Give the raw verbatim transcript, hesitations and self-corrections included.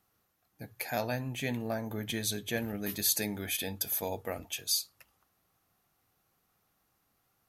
The Kalenjin languages are generally distinguished into four branches.